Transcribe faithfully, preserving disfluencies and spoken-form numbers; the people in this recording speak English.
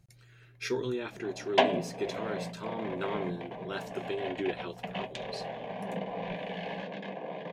Shortly after its release, guitarist Tom Naumann left the band due to health problems.